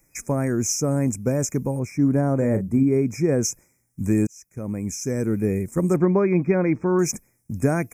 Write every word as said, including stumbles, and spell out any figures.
Fires Signs basketball shootout at D H S this coming Saturday. From the Vermilion County First dot com.